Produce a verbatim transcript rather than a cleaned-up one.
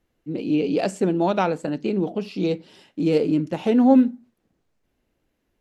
يقسم المواد على سنتين ويخش يمتحنهم